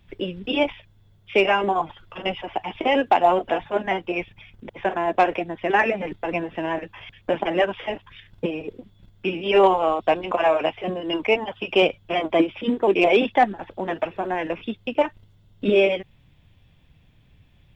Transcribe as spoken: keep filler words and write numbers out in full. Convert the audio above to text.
y diez llegamos con ellos ayer para otra zona que es de zona de parques nacionales, el Parque Nacional Los Alerces, eh, pidió también colaboración de Neuquén, así que treinta y cinco brigadistas más una persona de logística, y el